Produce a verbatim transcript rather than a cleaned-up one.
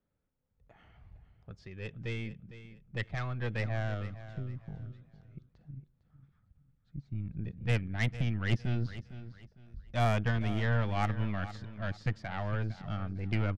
let's see, they they, they their calendar they have two, four, six, eight, ten, sixteen. They have nineteen races uh, during the year. A lot of them are are six hours. Um, they do have